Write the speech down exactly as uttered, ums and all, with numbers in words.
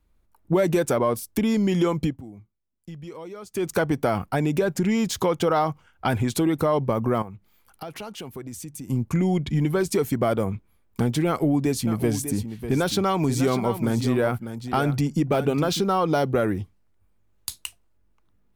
wey get about three million pipo. E be Oyo state capital and e get rich cultural and historical background. Attractions for the city include University of Ibadan, Nigerian oldest university, oldest university, the National Museum, the National of, Museum Nigeria, of Nigeria, and the Ibadan and National Library.